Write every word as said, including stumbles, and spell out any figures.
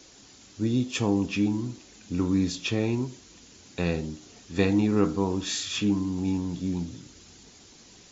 Wee Chong Jin, Louis Chen, and Venerable Shi Ming Yi.